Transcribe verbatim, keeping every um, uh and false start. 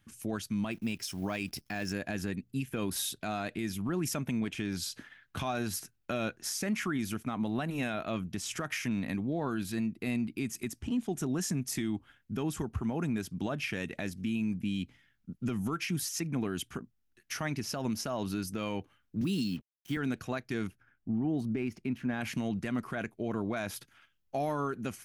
force might makes right as a as an ethos uh, is really something which has caused uh, centuries, or if not millennia, of destruction and wars, and and it's it's painful to listen to those who are promoting this bloodshed as being the the virtue signalers, pr- trying to sell themselves as though we here in the collective rules-based international democratic order West are the